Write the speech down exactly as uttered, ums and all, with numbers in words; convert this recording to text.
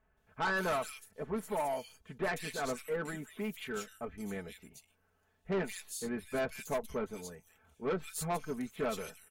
high enough if we fall to dash us out of every feature of humanity. Hence, it is best to talk pleasantly. Let's talk of each other.